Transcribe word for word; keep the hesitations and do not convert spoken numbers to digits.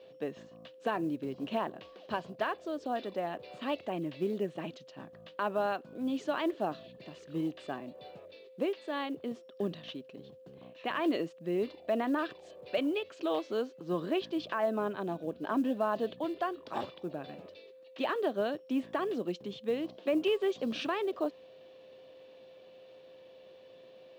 bist, sagen die wilden Kerle. Passend dazu ist heute der Zeig deine wilde Seite-Tag. Aber nicht so einfach, das Wildsein. Wildsein ist unterschiedlich. Der eine ist wild, wenn er nachts, wenn nichts los ist, so richtig Allmann an der roten Ampel wartet und dann drauf drüber rennt. Die andere, die ist dann so richtig wild, wenn die sich im Schweinekostüm